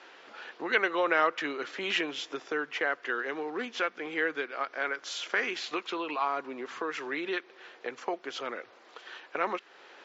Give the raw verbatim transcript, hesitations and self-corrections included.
We're going to go now to Ephesians, the third chapter, and we'll read something here that uh, on its face looks a little odd when you first read it and focus on it. And I'm going to